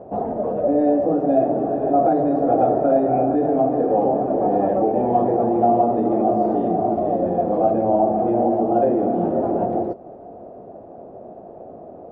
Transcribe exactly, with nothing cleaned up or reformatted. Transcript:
そうですね、若い選手がたくさん出てますけど、えー、僕も負けずに頑張っていきますし、えー、若手も見本となれるように